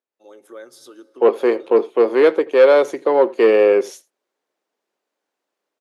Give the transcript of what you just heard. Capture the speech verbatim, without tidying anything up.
como influencers o Pues youtubers. sí, pues pues fíjate que era así como que es